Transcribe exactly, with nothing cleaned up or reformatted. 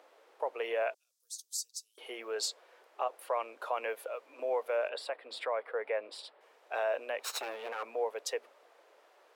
probably at Bristol City, he was up front, kind of more of a, a second striker against, uh, next to, you know, more of a tip.